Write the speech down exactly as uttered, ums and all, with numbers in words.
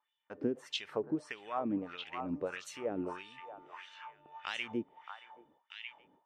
atât ce făcuse oamenilor din împărăția lui, a ridicat